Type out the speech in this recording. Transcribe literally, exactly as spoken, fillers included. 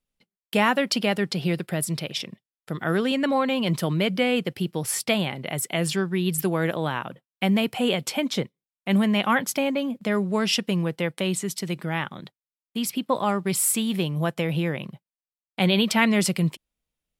gathered together to hear the presentation. From early in the morning until midday, the people stand as Ezra reads the word aloud, and they pay attention. And when they aren't standing, they're worshiping with their faces to the ground. These people are receiving what they're hearing. And anytime there's a confusion,